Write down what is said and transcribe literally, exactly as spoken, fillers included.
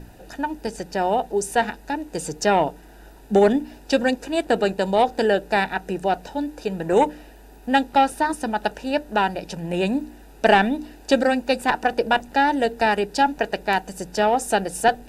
ក្នុងទេសចរឧស្សាហកម្មទេសចរbốnជំរុញគ្នាទៅវិញទៅមកទៅលើការអភិវឌ្ឍធនធានមនុស្សនិងកសាងសមត្ថភាពបានអ្នកជំនាញfiveជំរុញកិច្ចសហប្រតិបត្តិការលើការរៀបចំព្រឹត្តិការណ៍ទេសចរសន្និសីទ